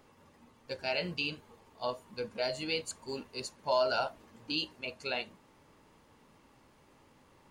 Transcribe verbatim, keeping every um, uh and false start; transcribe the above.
The current Dean of the Graduate School is Paula D. McLean.